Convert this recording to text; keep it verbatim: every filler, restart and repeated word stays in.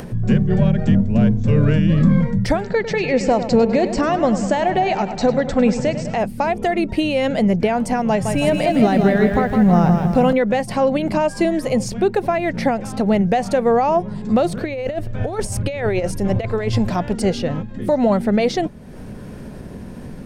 If you want to keep life serene. Trunk or treat yourself to a good time on Saturday, October twenty-sixth at five thirty p.m. in the downtown Lyceum and Library parking lot. Put on your best Halloween costumes and spookify your trunks to win Best Overall, Most Creative, or Scariest in the decoration competition. For more information,